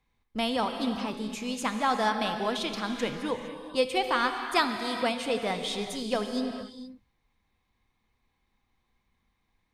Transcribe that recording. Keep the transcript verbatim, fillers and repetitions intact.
没有印太地区想要的美国市场准入，也缺乏降低关税等实际诱因。